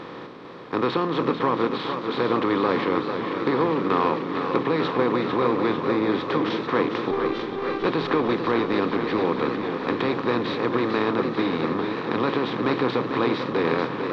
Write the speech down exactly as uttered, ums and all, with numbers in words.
And the sons of the prophets said unto Elisha, Behold now, the place where we dwell with thee is too strait for us. Let us go, we pray thee, unto Jordan, and take thence every man a beam, and let us make us a place there,